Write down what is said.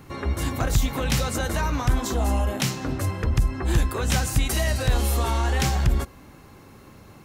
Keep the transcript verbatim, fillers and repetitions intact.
farci qualcosa da mangiare, cosa si deve fare?